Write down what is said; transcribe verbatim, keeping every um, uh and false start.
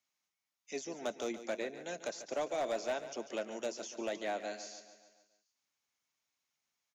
És un matoll perenne que es troba a vessants o planures assolellades.